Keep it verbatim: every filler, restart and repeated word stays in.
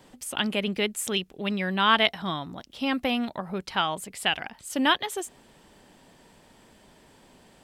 on getting good sleep when you're not at home, like camping or hotels, et cetera. So not necessarily